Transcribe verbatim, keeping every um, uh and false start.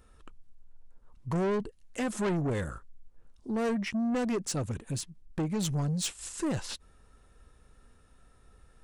Gold everywhere, large nuggets of it as big as one's fist.